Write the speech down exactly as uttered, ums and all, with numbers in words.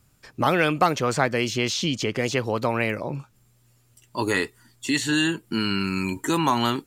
盲人棒球赛的一些细节跟一些活动内容。OK， 其实嗯，跟盲人